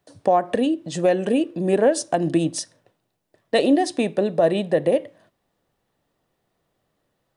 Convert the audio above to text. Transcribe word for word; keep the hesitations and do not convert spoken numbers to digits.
pottery, jewelry, mirrors, and beads. The Indus people buried the dead